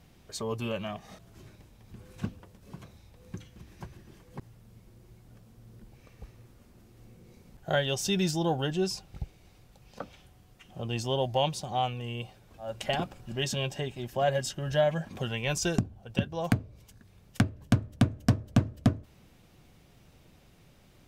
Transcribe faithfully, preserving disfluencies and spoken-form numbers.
So we'll do that now. All right, you'll see these little ridges, or these little bumps on the uh, cap. You're basically gonna take a flathead screwdriver, put it against it, a dead blow.